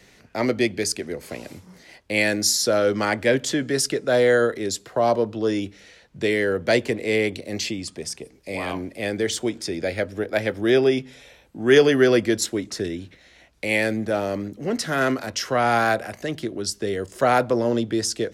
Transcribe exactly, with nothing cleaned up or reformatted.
I'm a big Biscuitville fan. And so my go-to biscuit there is probably their bacon, egg, and cheese biscuit, and wow. and their sweet tea. They have they have really, really, really good sweet tea. And um, one time I tried, I think it was their fried bologna biscuit,